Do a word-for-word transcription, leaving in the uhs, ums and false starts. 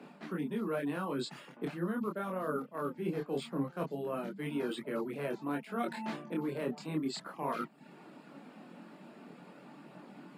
pretty new right now is, if you remember about our, our vehicles from a couple uh, videos ago, we had my truck and we had Tammy's car.